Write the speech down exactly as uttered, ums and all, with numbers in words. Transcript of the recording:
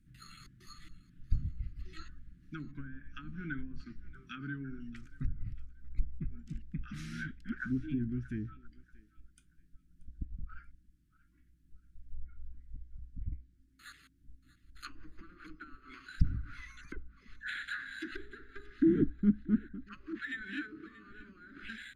Não, abre o negócio. Abre o... Gostei, gostei.